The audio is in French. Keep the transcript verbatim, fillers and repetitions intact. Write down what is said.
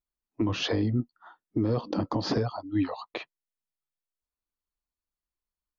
Mosheim meurt d'un cancer à New York.